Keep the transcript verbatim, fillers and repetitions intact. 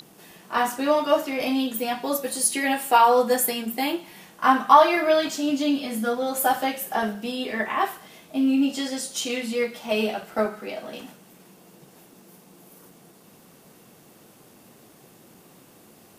Uh, so we won't go through any examples, but just you're going to follow the same thing. Um, all you're really changing is the little suffix of B or F, and you need to just choose your K appropriately.